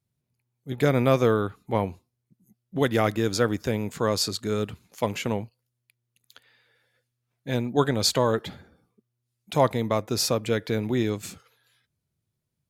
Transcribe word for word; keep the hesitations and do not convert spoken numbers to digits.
We've got another, well, what Yah gives, everything for us is good, functional. And we're going to start talking about this subject, and we have